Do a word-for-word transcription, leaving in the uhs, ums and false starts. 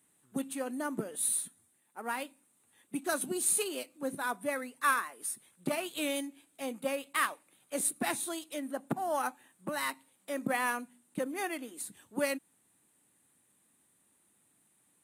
with your numbers, all right? Because we see it with our very eyes, day in and day out, especially in the poor black and brown communities, when